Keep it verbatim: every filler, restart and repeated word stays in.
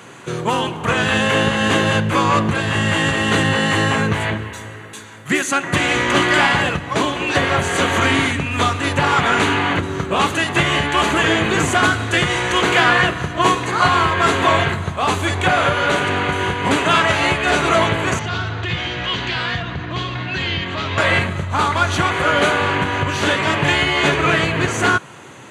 un prepotent. Wir sind dick und geil und nicht zufrieden, wenn die Damen auf den Titel fliegen. Wir sind dick und geil und haben Bock auf viel Geld und einen engen Druck. Wir sind dick und geil und nie verlegen, haben einen Schuffel und stehen nie im Ring. Wir sind